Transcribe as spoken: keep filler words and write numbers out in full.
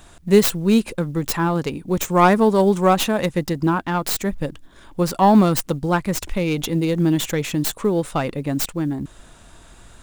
This week of brutality, which rivaled old Russia if it did not outstrip it, was almost the blackest page in the administration's cruel fight against women.